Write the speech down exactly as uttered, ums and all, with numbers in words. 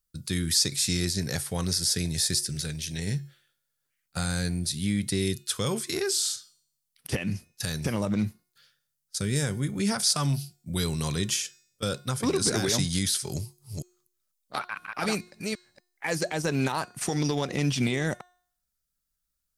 do six years in F one as a senior systems engineer. And you did twelve years? ten. ten. ten, eleven. So, yeah, we, we have some wheel knowledge, but nothing that's actually useful. I, I mean, as as a not Formula One engineer,